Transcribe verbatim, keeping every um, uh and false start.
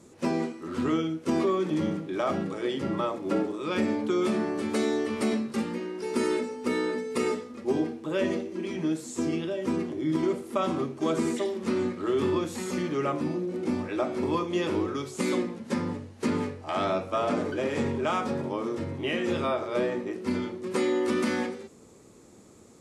Je connus la prime amourette auprès d'une sirène, une femme poisson. Je reçus de l'amour la première leçon, avalai la première arête.